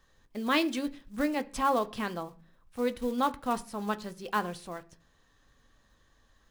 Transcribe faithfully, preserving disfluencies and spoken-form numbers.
And mind you, bring a tallow candle, for it will not cost so much as the other sort.